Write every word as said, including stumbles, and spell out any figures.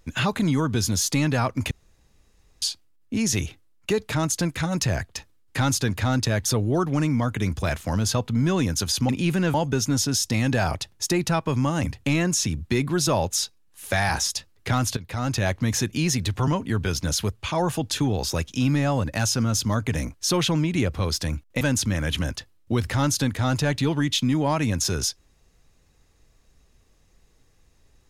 How can your business stand out and... Easy. Get Constant Contact. Constant Contact's award-winning marketing platform has helped millions of small and even small businesses stand out, stay top of mind, and see big results fast. Constant Contact makes it easy to promote your business with powerful tools like email and S M S marketing, social media posting, and events management. With Constant Contact, you'll reach new audiences,